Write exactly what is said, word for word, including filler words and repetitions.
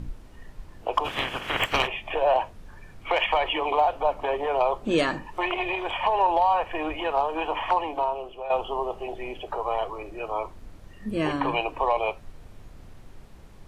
Of course, he was a fresh-faced, uh, fresh-faced young lad back then, you know. Yeah. But he, he was full of life. He, you know, he was a funny man as well. Some of the things he used to come out with, you know. Yeah. He'd come in and put on a